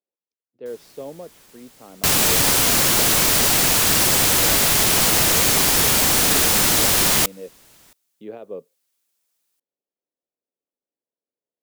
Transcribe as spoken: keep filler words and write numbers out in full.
There's so much free time out there for I mean, if you have a